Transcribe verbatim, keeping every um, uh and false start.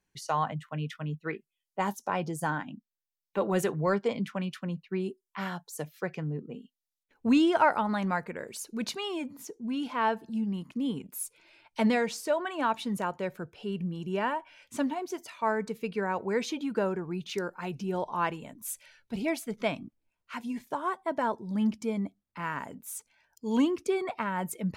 we saw in twenty twenty-three. That's by design. But was it worth it in twenty twenty-three? Abso-frickin-lutely. We are online marketers, which means we have unique needs. And there are so many options out there for paid media. Sometimes it's hard to figure out where should you go to reach your ideal audience. But here's the thing. Have you thought about LinkedIn ads? LinkedIn ads empower